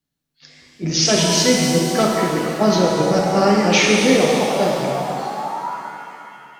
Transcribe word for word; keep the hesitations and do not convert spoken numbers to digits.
Il s'agissait d'une coque de trois heures de bataille achevée en porte-avions.